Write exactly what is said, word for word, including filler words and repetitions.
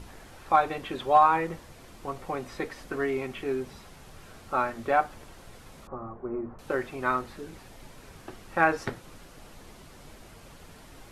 five inches wide, one point six three inches uh, in depth, uh, weighs thirteen ounces. Has